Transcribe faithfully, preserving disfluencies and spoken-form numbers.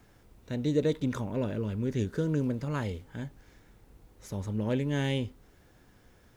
แทนที่จะได้กินของอร่อยอร่อยมือถือเครื่องนึงมันเท่าไหร่ฮะสองสามร้อยหรือไง